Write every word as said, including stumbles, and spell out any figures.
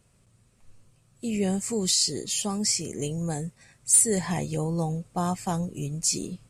一元复始，双喜临门，四海游龙，八方云集。